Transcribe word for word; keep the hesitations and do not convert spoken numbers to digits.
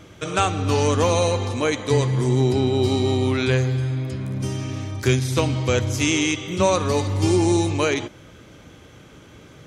N-am noroc, măi dorule, când s-o împărțit norocul, măi